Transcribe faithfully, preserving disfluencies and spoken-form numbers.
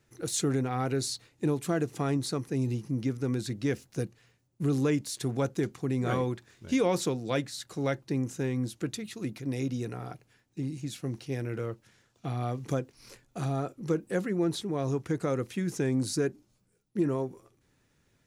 a certain artist, and he'll try to find something that he can give them as a gift that relates to what they're putting right. out. Right. He also likes collecting things, particularly Canadian art. He, he's from Canada. Uh, but uh, but every once in a while he'll pick out a few things that, you know,